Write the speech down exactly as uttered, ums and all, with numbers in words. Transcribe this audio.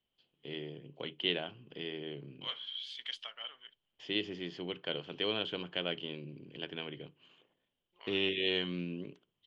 eh, cualquiera. eh, Pues sí que está caro, ¿eh? sí, sí, sí, súper caro. Santiago es una de las ciudades más caras aquí en, en Latinoamérica. Buah. Eh,